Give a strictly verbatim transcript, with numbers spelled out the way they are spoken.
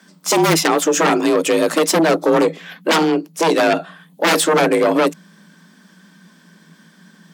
尽量想要出去玩的朋友，我觉得可以趁着国旅，让自己的外出的旅游会